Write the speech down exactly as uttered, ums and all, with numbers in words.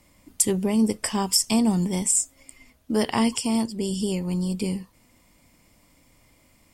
to bring the cops in on this, but I can't be here when you do.